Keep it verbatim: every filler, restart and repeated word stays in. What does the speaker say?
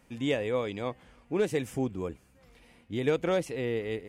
el día de hoy, ¿no? Uno es el fútbol y el otro es eh,